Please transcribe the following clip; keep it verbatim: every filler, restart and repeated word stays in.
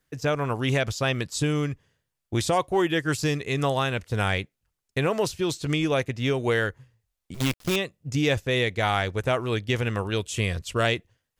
It's out on a rehab assignment soon. We saw Corey Dickerson in the lineup tonight. It almost feels to me like a deal where you can't D F A a guy without really giving him a real chance, right?